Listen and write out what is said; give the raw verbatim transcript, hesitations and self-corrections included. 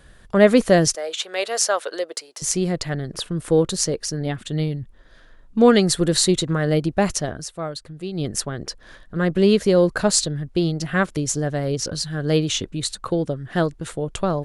On every Thursday, she made herself at liberty to see her tenants from four to six in the afternoon. Mornings would have suited my lady better as far as convenience went, and I believe the old custom had been to have these levées, as her ladyship used to call them, held before twelve.